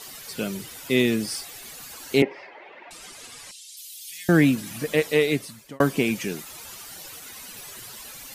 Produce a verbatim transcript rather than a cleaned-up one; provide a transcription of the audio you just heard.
system is it's very it's Dark Ages.